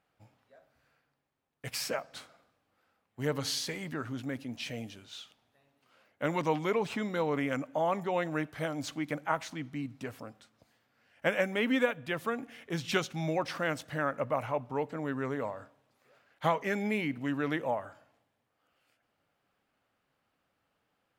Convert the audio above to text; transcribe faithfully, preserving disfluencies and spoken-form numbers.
Except we have a Savior who's making changes. And with a little humility and ongoing repentance, we can actually be different. And, and maybe that different is just more transparent about how broken we really are, how in need we really are.